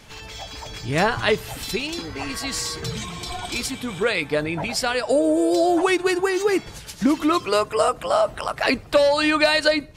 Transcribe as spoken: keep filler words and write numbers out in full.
Yeah, I think this is easy to break, and in this area... Oh, wait, wait, wait, wait! Look, look, look, look, look, look! I told you guys, I